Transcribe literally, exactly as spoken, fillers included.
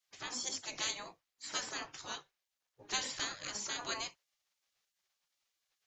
Francisque Gaillot, soixante-trois, deux cents à Saint-Bonnet